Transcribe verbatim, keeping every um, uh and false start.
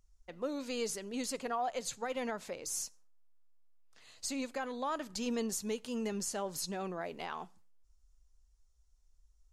and movies and music and all, it's right in our face. So you've got a lot of demons making themselves known right now.